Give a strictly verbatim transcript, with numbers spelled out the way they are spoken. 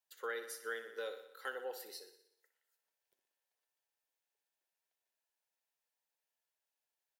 parades during the carnival season.